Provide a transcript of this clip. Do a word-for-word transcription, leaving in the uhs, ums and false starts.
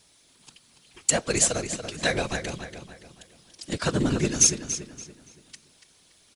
त्या परिसरात त्या गावात एखादं मंदिर असेल,